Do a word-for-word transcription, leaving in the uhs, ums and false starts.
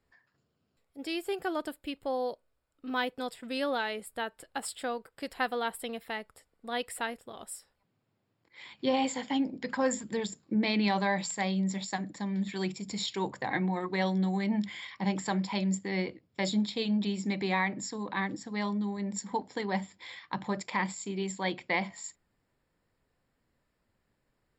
Do you think a lot of people might not realize that a stroke could have a lasting effect, like sight loss? Yes, I think because there's many other signs or symptoms related to stroke that are more well known, I think sometimes the vision changes maybe aren't so aren't so well known. So hopefully with a podcast series like this,